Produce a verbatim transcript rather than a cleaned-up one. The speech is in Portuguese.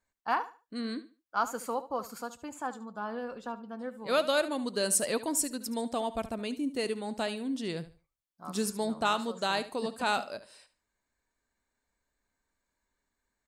É? Hum. Nossa, eu sou o oposto. Só de pensar de mudar, eu já me dá nervoso. Eu adoro uma mudança. Eu consigo desmontar um apartamento inteiro e montar em um dia. Nossa, desmontar, não, mudar assim. E colocar...